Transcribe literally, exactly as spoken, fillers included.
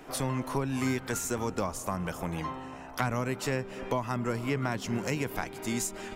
تون کلی قصه و داستان بخونیم. قراره که با همراهی مجموعه فکتیس